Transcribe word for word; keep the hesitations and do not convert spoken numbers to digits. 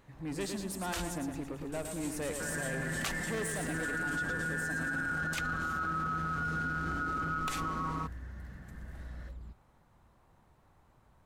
musicians' minds and people who love music. So here's something really tangible. Here's something.